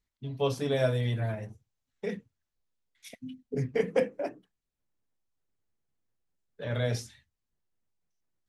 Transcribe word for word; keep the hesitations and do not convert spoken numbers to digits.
Imposible de adivinar. Terrestre.